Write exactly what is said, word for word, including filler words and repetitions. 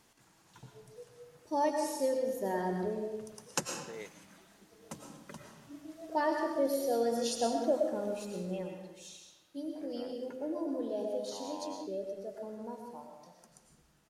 Pode ser usado. Sim. Quatro pessoas estão tocando instrumentos, incluindo uma mulher vestida de preto tocando uma flauta.